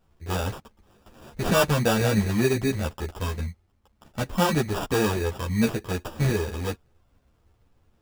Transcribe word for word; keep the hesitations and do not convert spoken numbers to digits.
Yes. Besides Diane, he really did have good clothing. I pondered the story of a mythical queer with